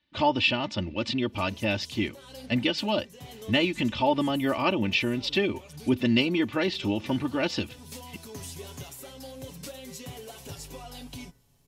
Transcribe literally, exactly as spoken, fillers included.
Call the shots on what's in your podcast queue. And guess what? Now you can call them on your auto insurance too, with the Name Your Price tool from Progressive.